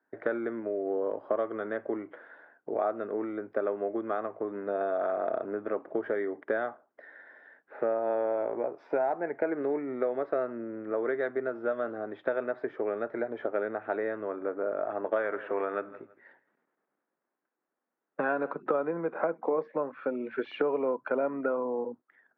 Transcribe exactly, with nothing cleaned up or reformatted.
نتكلم وخرجنا ناكل، وقعدنا نقول انت لو موجود معانا كنا نضرب كشري وبتاع. فبس قعدنا نتكلم نقول لو مثلا لو رجع بينا الزمن هنشتغل نفس الشغلانات اللي احنا شغالينها حاليا، ولا ده هنغير الشغلانات دي. يعني كنتوا قاعدين بتحكوا اصلا في ال- في الشغل والكلام ده،